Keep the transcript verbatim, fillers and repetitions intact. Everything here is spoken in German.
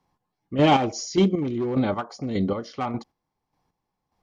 Mehr als sieben Millionen Erwachsene in Deutschland